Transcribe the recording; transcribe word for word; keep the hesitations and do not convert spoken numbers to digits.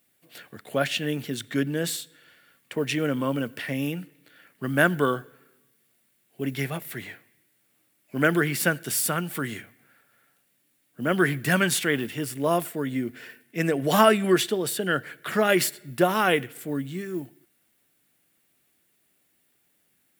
or questioning his goodness towards you in a moment of pain, remember what he gave up for you. Remember he sent the Son for you. Remember he demonstrated his love for you in that while you were still a sinner, Christ died for you.